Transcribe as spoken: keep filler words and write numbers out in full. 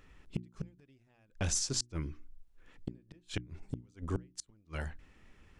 He declared that he had a system. In addition, he was a great swindler.